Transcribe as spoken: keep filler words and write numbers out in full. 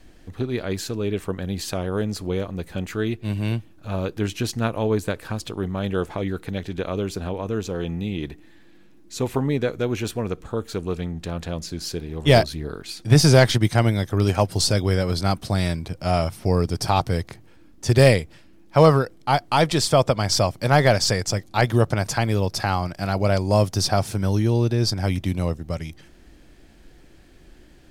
completely isolated from any sirens way out in the country, mm-hmm. uh, there's just not always that constant reminder of how you're connected to others and how others are in need. So for me, that that was just one of the perks of living downtown Sioux City over yeah, those years. This is actually becoming like a really helpful segue that was not planned uh, for the topic today. However, I, I've just felt that myself, and I got to say, it's like I grew up in a tiny little town, and I, what I loved is how familial it is and how you do know everybody.